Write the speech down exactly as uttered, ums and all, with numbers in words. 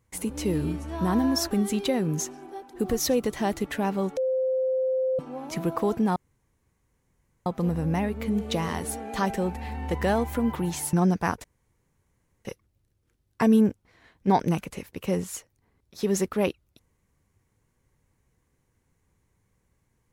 sixty-two, Nana Quincy Jones, who persuaded her to travel to record an album of American jazz titled The Girl from Greece. On about it. I mean, not negative, because he was a great